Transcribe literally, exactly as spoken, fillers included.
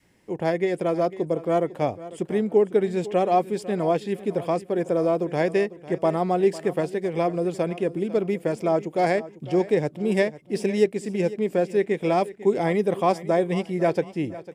उठाए गए एतराज़ात को बरकरार रखा। सुप्रीम कोर्ट के रजिस्ट्रार ऑफिस ने नवाज शरीफ की दरखास्त पर एतराज़ात उठाए थे कि पनामा लीक्स के फैसले के खिलाफ नजरसानी की अपील पर भी फैसला आ चुका है, जो कि हतमी है, इसलिए किसी भी हतमी फैसले के खिलाफ कोई आईनी दरखास्त दायर नहीं की जा सकती।